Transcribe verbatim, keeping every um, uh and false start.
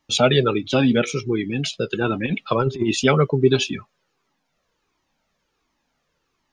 És necessari analitzar diversos moviments detalladament abans d'iniciar una combinació.